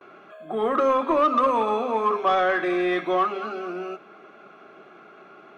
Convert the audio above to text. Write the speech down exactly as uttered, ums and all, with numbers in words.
ಗುಡುಗು ನೂರ್ ಮಡಿಗೊಂಡ